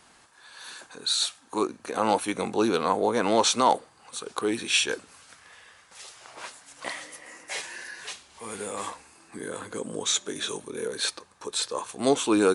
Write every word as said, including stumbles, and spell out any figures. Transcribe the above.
It's, I don't know if you can believe it or not, we're getting more snow. It's like crazy shit. But uh, yeah, I got more space over there. I st put stuff. Mostly uh,